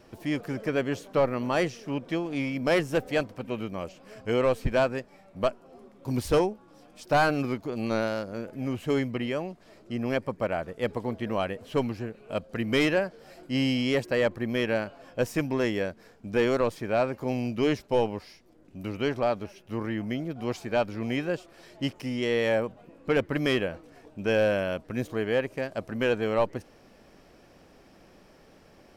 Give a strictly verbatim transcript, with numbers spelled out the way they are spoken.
Desafio que cada vez se torna mais útil e mais desafiante para todos nós. A Eurocidade começou, está no, na, no seu embrião e não é para parar, é para continuar. Somos a primeira e esta é a primeira Assembleia da Eurocidade com dois povos dos dois lados do Rio Minho, duas cidades unidas e que é a primeira da Península Ibérica, a primeira da Europa.